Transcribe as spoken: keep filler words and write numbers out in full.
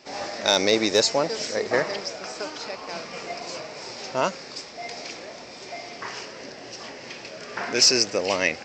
Uh, maybe this one right here. There's the self-checkout. Huh? This is the line.